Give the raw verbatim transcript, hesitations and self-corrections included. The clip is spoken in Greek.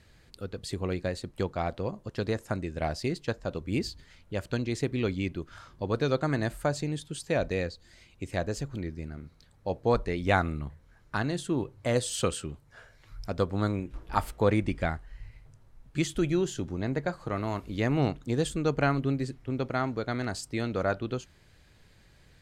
ότι ψυχολογικά είσαι πιο κάτω, ότι δεν θα αντιδράσεις και θα το πεις, γι' αυτό και είσαι επιλογή του. Οπότε εδώ κάνουμε έμφαση στους θεατές. Οι θεατές έχουν τη δύναμη. Οπότε, Γιάννο, αν εσύ έσω σου, να το πούμε αυκορίτικα, πεις του γιού σου που είναι έντεκα χρονών, γε μου, είδες τον το πράγμα, τον το πράγμα που έκαμε αστείο τώρα τούτος.